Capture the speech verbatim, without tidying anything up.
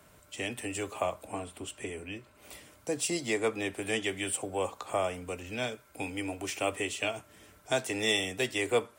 젠 튼주카 관스투스 페요리 다치 예갑네 표정 접주 초보 카 임버리나 미몽 부스타 페샤 하티네 다 예갑